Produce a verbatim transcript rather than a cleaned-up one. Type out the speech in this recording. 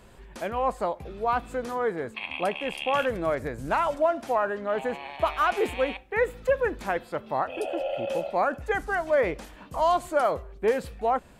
And also, lots of noises, like this farting noises. Not one farting noises, but obviously there's different types of fart because people fart differently. Also, there's fart